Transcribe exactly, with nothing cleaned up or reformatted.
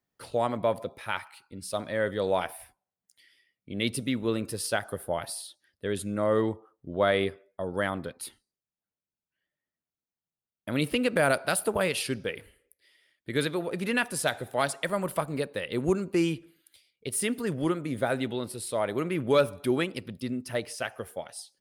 climb above the pack in some area of your life, you need to be willing to sacrifice. There is no way around it. And when you think about it, that's the way it should be. Because if, it, if you didn't have to sacrifice, everyone would fucking get there. It wouldn't be, it simply wouldn't be valuable in society. It wouldn't be worth doing if it didn't take sacrifice.